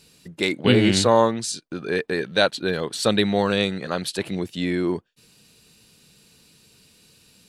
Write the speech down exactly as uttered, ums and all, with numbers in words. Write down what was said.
gateway mm-hmm. songs. It, it, that's, you know, Sunday Morning and I'm Sticking With You.